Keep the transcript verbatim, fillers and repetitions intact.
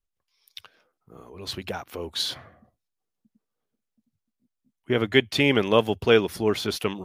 Uh, what else we got, folks? We have a good team and love will play LaFleur system.